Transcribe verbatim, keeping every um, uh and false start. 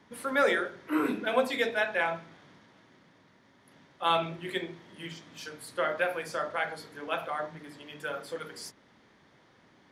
familiar, and once you get that down, um, you can you sh should start definitely start practice with your left arm because you need to sort of